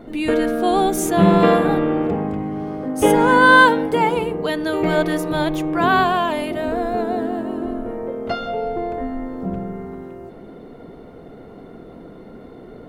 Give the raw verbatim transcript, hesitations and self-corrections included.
Beautiful sun, someday when the world is much brighter.